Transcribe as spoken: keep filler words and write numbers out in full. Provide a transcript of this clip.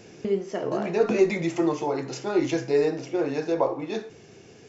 then we never do anything different also what if the smell is just there then the smell is just there but we just